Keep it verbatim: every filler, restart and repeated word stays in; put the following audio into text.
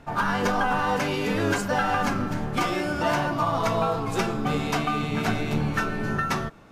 I know how to use them.